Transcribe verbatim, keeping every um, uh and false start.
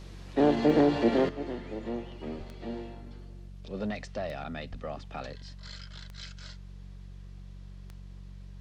Well, the next day I made the brass pallets.